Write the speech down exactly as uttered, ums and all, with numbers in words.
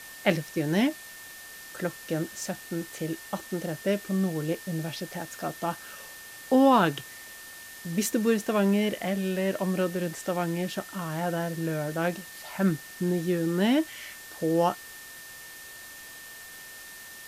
ellevte juni klokken sytten til atten tretti på Nordli Universitetsgata. Og hvis du bor i Stavanger eller området rundt Stavanger, så er jeg der lørdag femtende juni på